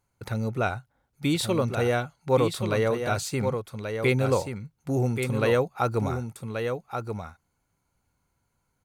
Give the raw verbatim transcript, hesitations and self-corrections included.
थाङोब्ला बि सलन्थाइया बर' थुनलाइयाव दासिम बेनोल' बुहुम थुनलाइयाव आगोमा।